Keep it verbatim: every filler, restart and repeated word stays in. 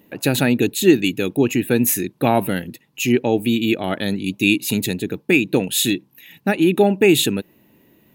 加上一个治理的过去分词 governed G O V E R N E D 形成这个被动式。那移工被什么